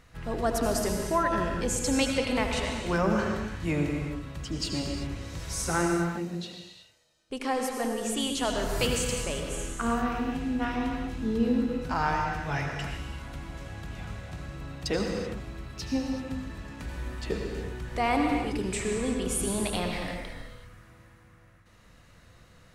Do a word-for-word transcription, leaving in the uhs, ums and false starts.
But what's most important is to make the connection. Will you teach me sign language? Because when we see each other face to face, I like you. I like you. Two? Two. Two. Then we can truly be seen and heard.